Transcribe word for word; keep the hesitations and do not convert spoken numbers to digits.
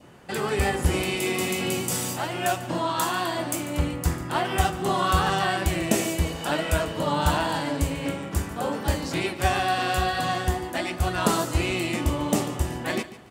يزيد الرب عالي الرب عالي الرب عالي فوق الجبال ملك عظيم